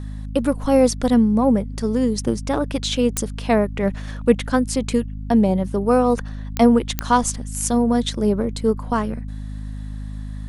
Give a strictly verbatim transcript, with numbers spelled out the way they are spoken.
It requires but a moment to lose those delicate shades of character which constitute a man of the world and which cost us so much labor to acquire.